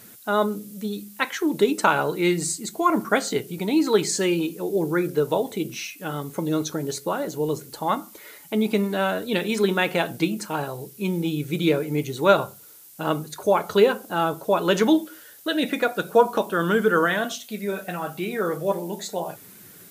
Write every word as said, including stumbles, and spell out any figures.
Um, the actual detail is, is quite impressive. You can easily see or read the voltage um, from the on-screen display as well as the time. And you can uh, you know, easily make out detail in the video image as well. Um, it's quite clear, uh, quite legible. Let me pick up the quadcopter and move it around just to give you an idea of what it looks like.